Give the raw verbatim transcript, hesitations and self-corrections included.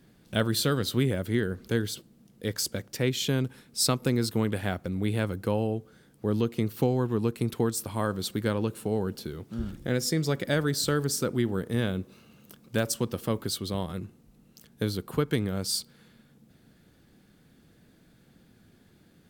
Every service we have here, there's expectation. Something is going to happen. We have a goal. We're looking forward. We're looking towards the harvest we got to look forward to. Mm. And it seems like every service that we were in, that's what the focus was on. It was equipping us